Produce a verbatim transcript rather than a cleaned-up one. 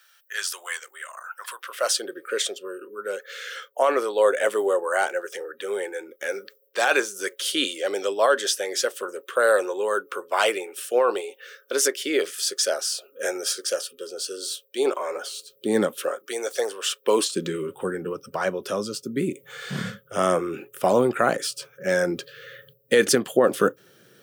is the way that we are. If we're professing to be Christians, we're, we're to honor the Lord everywhere we're at and everything we're doing. And, and that is the key. I mean, the largest thing, except for the prayer and the Lord providing for me, that is the key of success and the success of business is being honest, being upfront, being the things we're supposed to do according to what the Bible tells us to be, um, following Christ. And it's important for